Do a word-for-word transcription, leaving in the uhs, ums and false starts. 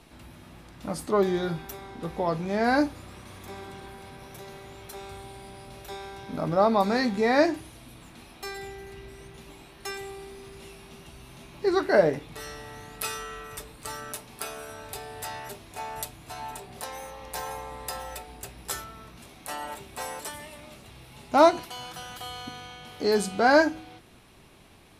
Nastroje dokładnie. Dobra, mamy G. Jest ok. Tak? Jest B.